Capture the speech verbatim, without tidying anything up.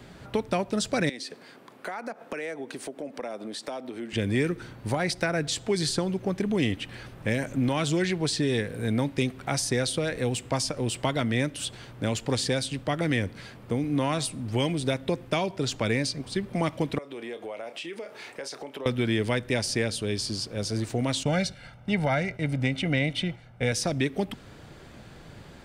Total transparência. Cada prego que for comprado no estado do Rio de Janeiro vai estar à disposição do contribuinte. É, nós hoje você não tem acesso aos, aos pagamentos, né, aos processos de pagamento. Então nós vamos dar total transparência, inclusive com uma controladoria agora ativa. Essa controladoria vai ter acesso a esses, essas informações e vai, evidentemente, é, saber quanto